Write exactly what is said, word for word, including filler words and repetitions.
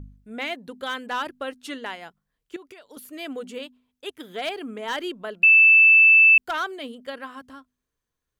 मैं दुकानदार पर चिल्लाया क्योंकि उसने मुझे एक गैर मेयारी बल्ब काम नहीं कर रहा था।